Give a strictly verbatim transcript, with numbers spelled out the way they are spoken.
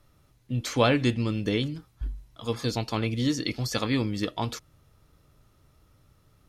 Une toile d'Edmond Daynes représentant l'église est conservée au musée Antwerp.